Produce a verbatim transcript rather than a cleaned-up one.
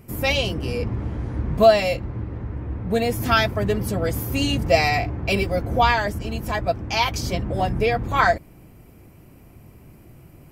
saying it, but when it's time for them to receive that and it requires any type of action on their part,